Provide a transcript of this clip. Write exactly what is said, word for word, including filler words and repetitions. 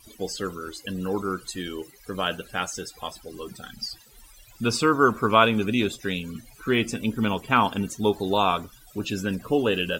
multiple servers in order to provide the fastest possible load times. The server providing the video stream creates an incremental count in its local log, which is then collated at